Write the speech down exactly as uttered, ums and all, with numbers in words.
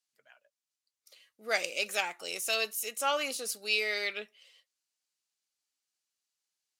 about it. Right, exactly. So it's it's all these just weird